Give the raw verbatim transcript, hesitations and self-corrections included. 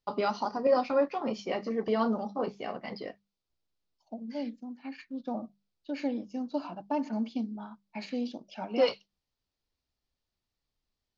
比较好，它味道稍微重一些，就是比较浓厚一些，我感觉。红味增它是一种就是已经做好的半成品吗？还是一种调料？对，